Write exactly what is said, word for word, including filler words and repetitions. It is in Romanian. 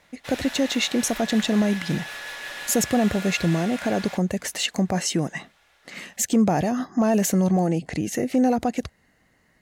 către ceea ce știm să facem cel mai bine. Să spunem povești umane care aduc context și compasiune. Schimbarea, mai ales în urma unei crize, vine la pachet